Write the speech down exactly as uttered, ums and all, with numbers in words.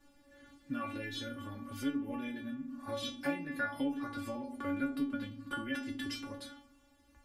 Na het lezen van vele beoordelingen had ze eindelijk haar oog laten vallen op een laptop met een QWERTY toetsenbord.